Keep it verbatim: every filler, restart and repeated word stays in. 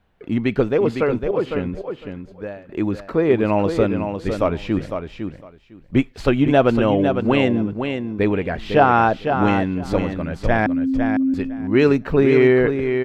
Because there were certain portions, portions that it was clear, then all of a sudden all of a sudden they started shooting. Started shooting. Be, so you never so know you never when know when they would have got shot, shot, when someone's going to attack. Is it really clear? Really clear?